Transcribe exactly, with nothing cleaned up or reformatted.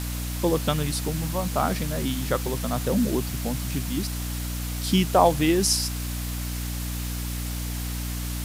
colocando isso como vantagem, né, e já colocando até um outro ponto de vista, que talvez